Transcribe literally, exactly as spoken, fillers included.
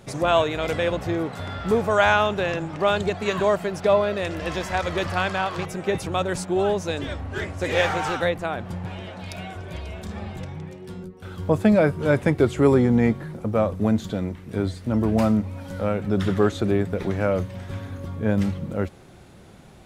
as well, you know, to be able to move around and run, get the endorphins going, and, and just have a good time out, meet some kids from other schools, and it's a, it's a great time. Well, the thing I, I think that's really unique about Winston is, number one, uh, the diversity that we have in our